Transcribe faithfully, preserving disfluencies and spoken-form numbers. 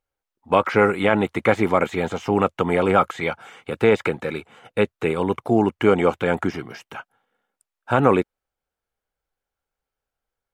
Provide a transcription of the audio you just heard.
Boxer jännitti käsivarsiensa suunnattomia lihaksia ja teeskenteli, ettei ollut kuullut työnjohtajan kysymystä. Hän oli